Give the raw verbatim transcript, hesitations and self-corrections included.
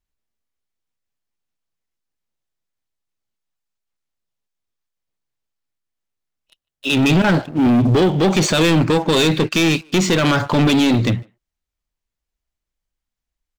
Y mira, mm, vos, vos que sabés un poco de esto, ¿qué, qué será más conveniente?